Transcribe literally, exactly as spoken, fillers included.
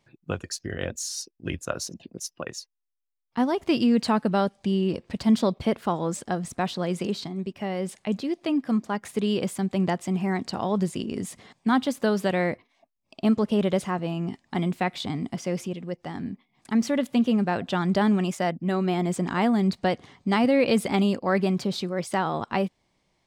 lived experience leads us into this place. I like that you talk about the potential pitfalls of specialization, because I do think complexity is something that's inherent to all disease, not just those that are implicated as having an infection associated with them. I'm sort of thinking about John Donne when he said, "No man is an island," but neither is any organ, tissue, or cell. I